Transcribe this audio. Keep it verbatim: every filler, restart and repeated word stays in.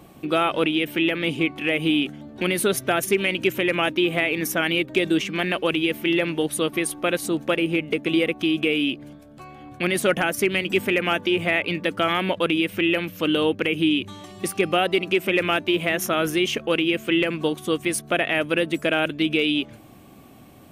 और ये film hit रही। उन्नीस सौ सतासी में इनकी फिल्म आती है इंसानियत के दुश्मन और ये फिल्म बॉक्स ऑफिस पर सुपर हिट डिक्लेयर की गई। उन्नीस सौ अठासी में इनकी फिल्म आती है इंतकाम और ये फिल्म फ्लॉप रही। इसके बाद इनकी फिल्म आती है साजिश और ये फिल्म बॉक्स ऑफिस पर एवरेज करार दी गई।